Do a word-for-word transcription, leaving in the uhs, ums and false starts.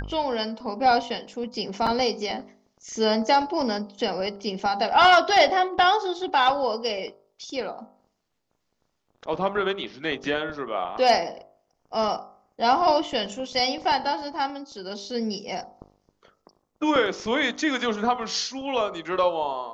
众人投票选出警方内监，此人将不能选为警方代表。哦，对，他们当时是把我给辟了。哦，他们认为你是内监是吧？对，呃，然后选出嫌疑犯，当时他们指的是你。对，所以这个就是他们输了，你知道吗？